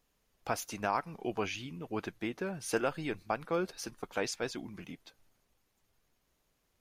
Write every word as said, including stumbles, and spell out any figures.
Pastinaken, Auberginen, rote Beete, Sellerie und Mangold sind vergleichsweise unbeliebt.